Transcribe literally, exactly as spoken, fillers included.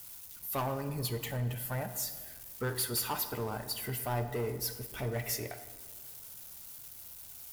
Following his return to France, Birks was hospitalized for five days with pyrexia.